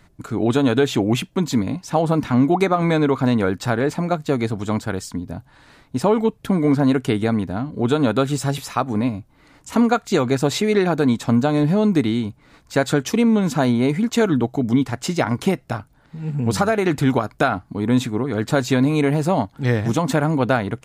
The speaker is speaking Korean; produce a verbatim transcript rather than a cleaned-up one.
그 오전 여덟 시 오십 분쯤에 사 호선 당고개 방면으로 가는 열차를 삼각지역에서 무정차했습니다. 이 서울교통공사는 이렇게 얘기합니다. 오전 여덟 시 사십사 분에 삼각지역에서 시위를 하던 이 전장현 회원들이 지하철 출입문 사이에 휠체어를 놓고 문이 닫히지 않게 했다. 뭐 사다리를 들고 왔다. 뭐 이런 식으로 열차 지연 행위를 해서 예. 무정차를 한 거다. 이렇게